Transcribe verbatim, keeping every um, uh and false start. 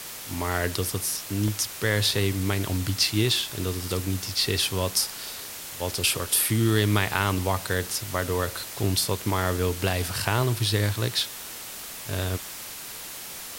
Maar dat het niet per se mijn ambitie is. En dat het ook niet iets is wat, wat een soort vuur in mij aanwakkert. Waardoor ik constant maar wil blijven gaan of iets dergelijks. Uh,